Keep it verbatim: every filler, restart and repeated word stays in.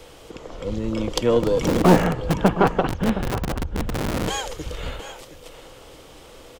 And then you killed it.